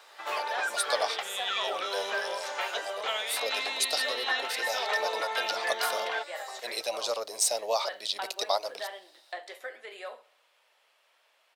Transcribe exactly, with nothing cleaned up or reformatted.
يعني المصطلح أو المفرد اللي مستخدم بيكون في لها احتمال إنها تنجح أكثر من إذا مجرد إنسان واحد بيجي بيكتب عنها بال